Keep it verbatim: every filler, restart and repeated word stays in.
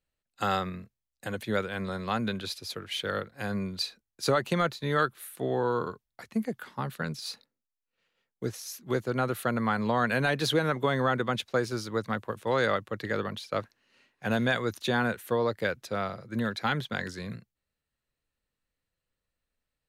um, and a few other, and in London just to sort of share it. And so I came out to New York for, I think, a conference with with another friend of mine, Lauren. And I just ended up going around to a bunch of places with my portfolio. I put together a bunch of stuff. And I met with Janet Froelich at uh, the New York Times Magazine.